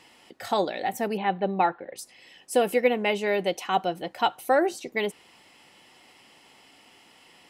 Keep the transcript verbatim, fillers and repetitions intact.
color. That's why we have the markers. So if you're going to measure the top of the cup first, you're going to